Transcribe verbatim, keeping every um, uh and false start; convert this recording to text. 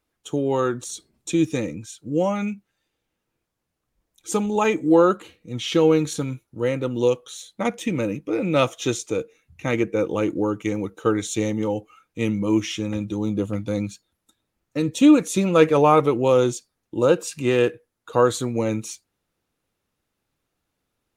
towards two things. One, some light work and showing some random looks. Not too many, but enough just to kind of get that light work in with Curtis Samuel in motion and doing different things. And two, it seemed like a lot of it was, let's get Carson Wentz